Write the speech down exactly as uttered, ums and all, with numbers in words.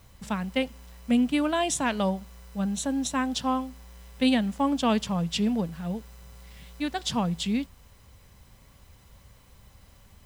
凡的，名叫拉撒路，渾身生瘡，被人放在財主門口，要得財主